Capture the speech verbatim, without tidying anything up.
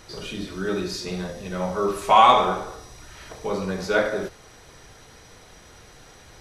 So she's really seen it. You know, her father was an executive